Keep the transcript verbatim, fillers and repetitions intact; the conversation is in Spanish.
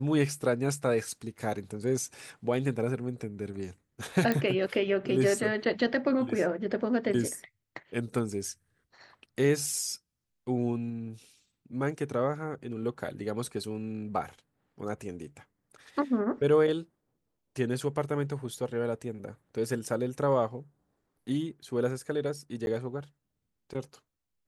muy extraña hasta de explicar, entonces voy a intentar hacerme entender bien. Ok, ok, ok, yo, yo, Listo, yo, yo te pongo listo, cuidado, yo te pongo atención. listo. Entonces, es un man que trabaja en un local, digamos que es un bar, una tiendita, Ujú. pero él tiene su apartamento justo arriba de la tienda. Entonces él sale del trabajo y sube las escaleras y llega a su hogar, ¿cierto?